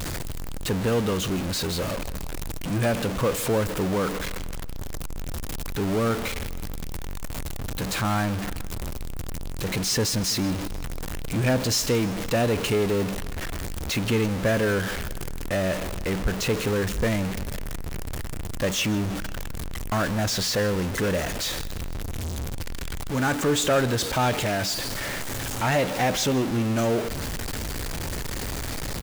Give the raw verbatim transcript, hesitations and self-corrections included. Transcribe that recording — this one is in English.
to build those weaknesses up. You have to put forth the work. The work, the time, the consistency. You have to stay dedicated to getting better at a particular thing that you aren't necessarily good at. When I first started this podcast, I had absolutely no